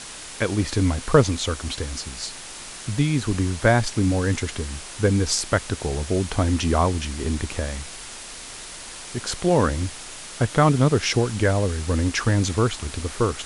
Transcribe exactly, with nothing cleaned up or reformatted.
at least in my present circumstances. These would be vastly more interesting than this spectacle of old-time geology in decay. Exploring, I found another short gallery running transversely to the first.